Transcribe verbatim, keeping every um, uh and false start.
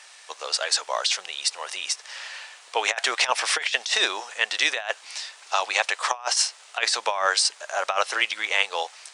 well, those isobars from the east-northeast. But we have to account for friction too, and to do that, uh, we have to cross isobars at about a thirty degree angle